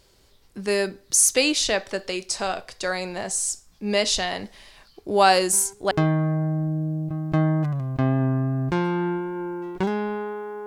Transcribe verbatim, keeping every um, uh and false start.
the spaceship that they took during this mission was like